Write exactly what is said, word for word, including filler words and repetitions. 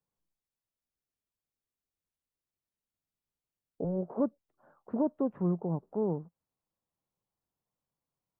어, 그것, 그것도 좋을 것 같고,